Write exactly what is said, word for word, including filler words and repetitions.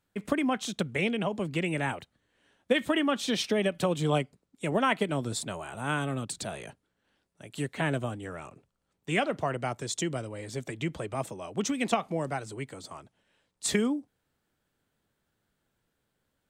They've pretty much just abandoned hope of getting it out. They've pretty much just straight up told you, like, yeah, we're not getting all this snow out. I don't know what to tell you. Like, you're kind of on your own. The other part about this, too, by the way, is if they do play Buffalo, which we can talk more about as the week goes on. Two,